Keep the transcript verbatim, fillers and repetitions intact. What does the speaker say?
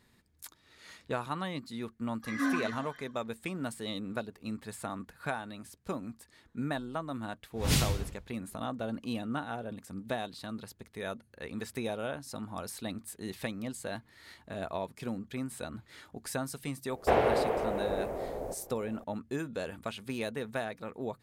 Ja, han har ju inte gjort någonting fel. Han råkar ju bara befinna sig i en väldigt intressant skärningspunkt mellan de här två saudiska prinsarna, där den ena är en liksom välkänd, respekterad investerare som har slängts i fängelse eh, av kronprinsen. Och sen så finns det ju också den här kittlande storyn om Uber, vars vd vägrar åka